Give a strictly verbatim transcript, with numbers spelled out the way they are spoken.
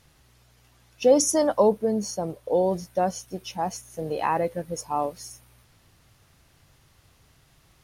Jason opens some old dusty chests in the attic of his house.